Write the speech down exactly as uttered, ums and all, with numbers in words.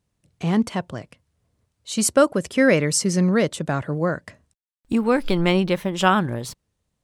Anne Teplick. She spoke with curator Susan Rich about her work. You work in many different genres.